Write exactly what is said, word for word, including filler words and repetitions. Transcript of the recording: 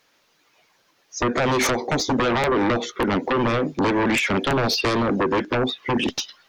C'est un effort considérable lorsque l'on connaît l'évolution tendancielle des dépenses publiques.